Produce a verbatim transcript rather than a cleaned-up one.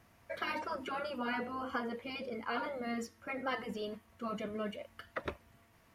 Titled Johnny Viable has appeared in Alan Moore's print magazine, Georgian Logic.